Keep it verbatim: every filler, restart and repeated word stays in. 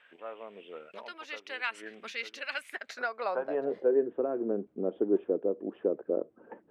Uważam, że... No to może jeszcze raz, może jeszcze raz zacznę oglądać. Pewien, pewien fragment naszego świata, półświadka,